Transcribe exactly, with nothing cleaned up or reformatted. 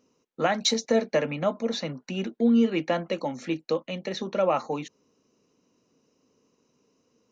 Lanchester terminó por sentir un irritante conflicto entre su trabajo y su vida.